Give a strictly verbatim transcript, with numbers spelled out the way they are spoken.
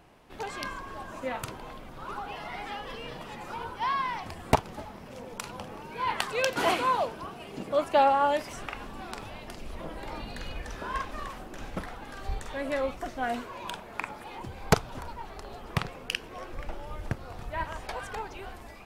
Yeah. Dude, let's go! Let's go, Alex. Right here, let's push nine.